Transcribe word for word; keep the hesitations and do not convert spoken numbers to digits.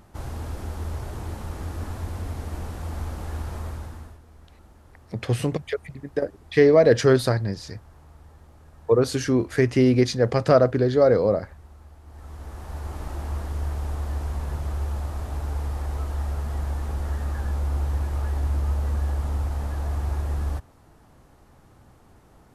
Tosun Paşa filminde şey var ya, çöl sahnesi. Orası şu Fethiye'yi geçince Patara plajı var ya, orası.